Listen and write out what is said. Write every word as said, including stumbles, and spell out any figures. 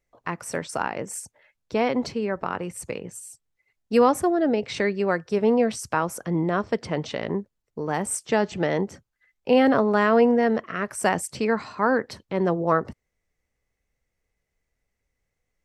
exercise. Get into your body space. You also want to make sure you are giving your spouse enough attention, less judgment, and allowing them access to your heart and the warmth